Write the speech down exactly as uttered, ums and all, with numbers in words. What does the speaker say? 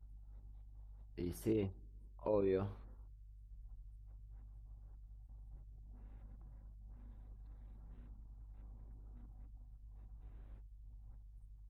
Y sí, obvio.